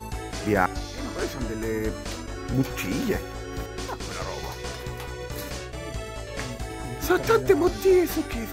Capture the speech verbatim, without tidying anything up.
Via. Eh, ma poi sono delle bottiglie. Ah, quella roba. Sono tante bottiglie su che